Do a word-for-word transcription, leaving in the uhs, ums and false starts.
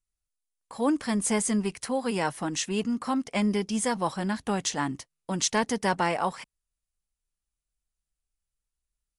Kronprinzessin Victoria von Schweden kommt Ende dieser Woche nach Deutschland und stattet dabei auch